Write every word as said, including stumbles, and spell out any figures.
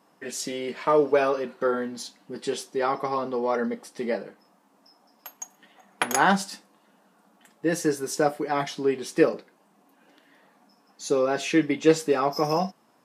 to see how well it burns with just the alcohol and the water mixed together. And last, this is the stuff we actually distilled. So that should be just the alcohol.